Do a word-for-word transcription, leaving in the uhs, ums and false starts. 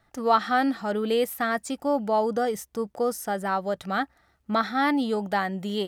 सातवाहनहरूले साँचीको बौद्ध स्तूपको सजावटमा महान योगदान दिए।